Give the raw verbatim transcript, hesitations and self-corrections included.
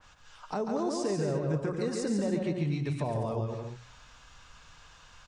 I will say, though, that there is some etiquette you need to follow.